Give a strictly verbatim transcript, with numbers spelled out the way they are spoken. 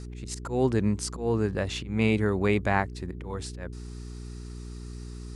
She scolded and scolded as she made her way back to the doorstep.